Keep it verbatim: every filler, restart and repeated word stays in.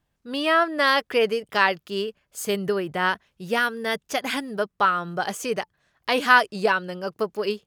ꯃꯤꯌꯥꯝꯅ ꯀ꯭ꯔꯦꯗꯤꯠ ꯀꯥꯔꯗꯀꯤ ꯁꯦꯟꯗꯣꯏꯗ ꯌꯥꯝꯅ ꯆꯠꯍꯟꯕ ꯄꯥꯝꯕ ꯑꯁꯤꯗ ꯑꯩꯍꯥꯛ ꯌꯥꯝꯅ ꯉꯛꯄ ꯄꯣꯛꯏ ꯫